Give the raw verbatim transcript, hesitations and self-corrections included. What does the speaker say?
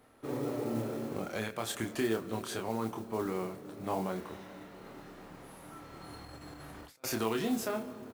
Elle n'est pas sculptée, donc c'est vraiment une coupole normale, quoi. C'est d'origine, ça?